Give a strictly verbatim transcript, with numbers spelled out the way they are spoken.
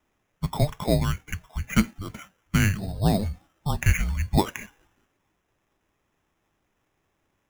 The coat colors typically chestnut, beige or roan, or occasionally black.